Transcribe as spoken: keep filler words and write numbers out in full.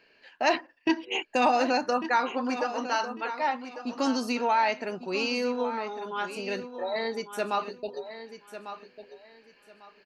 Estou já estou a ficar com muita vontade de marcar. E conduzir lá é tranquilo, não, não há assim grandes trânsitos, a malta.